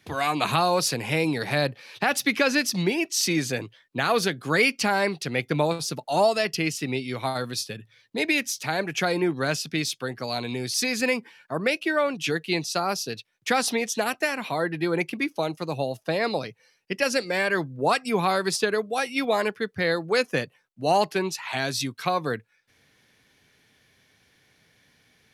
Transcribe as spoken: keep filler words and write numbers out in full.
around the house and hang your head? That's because it's meat season. Now is a great time to make the most of all that tasty meat you harvested. Maybe it's time to try a new recipe, sprinkle on a new seasoning, or make your own jerky and sausage. Trust me, it's not that hard to do, and it can be fun for the whole family. It doesn't matter what you harvested or what you want to prepare with it. Walton's has you covered.